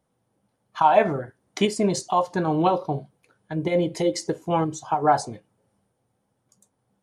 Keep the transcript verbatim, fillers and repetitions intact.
However, teasing is often unwelcome, and then it takes the forms of harassment.